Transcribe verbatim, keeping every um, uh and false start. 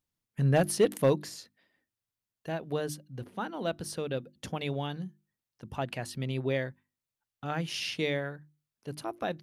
And that's it, folks. That was the final episode of twenty-one, the podcast mini, where I share the top five